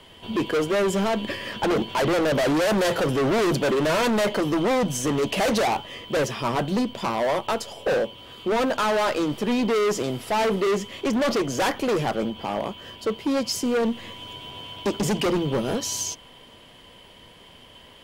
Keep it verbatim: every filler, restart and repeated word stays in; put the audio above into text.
Because there's hard, I mean, I don't know about your neck of the woods, but in our neck of the woods in Ikeja, there's hardly power at all. One hour in three days, in five days, is not exactly having power. So P H C N, is it getting worse?